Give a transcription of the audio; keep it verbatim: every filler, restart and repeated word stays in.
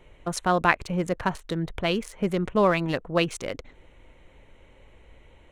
Miles fell back to his accustomed place, his imploring look wasted.